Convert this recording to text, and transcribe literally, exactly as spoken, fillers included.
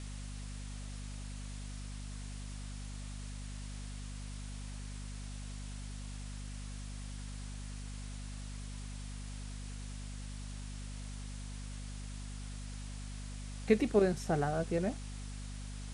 ¿Qué tipo de ensalada tiene?